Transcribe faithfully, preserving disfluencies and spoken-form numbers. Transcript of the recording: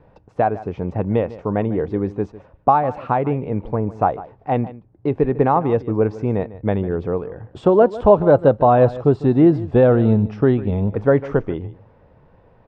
statisticians had missed for many years. It was this bias hiding in plain sight. And if it had been obvious, we would have seen it many years earlier. So let's talk about that bias, because it is very intriguing. It's very trippy.